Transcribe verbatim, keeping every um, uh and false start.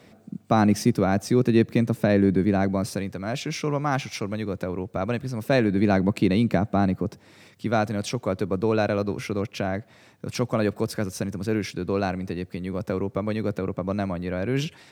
pánik szituációt egyébként a fejlődő világban szerintem elsősorban, másodszorban Nyugat-Európában. Egyébként a fejlődő világban kéne inkább pánikot kiváltani, ott sokkal több a dollár eladósodottság, ott sokkal nagyobb kockázat szerintem az erősödő dollár, mint egyébként Nyugat-Európában. Nyugat-Európában nem annyira erős,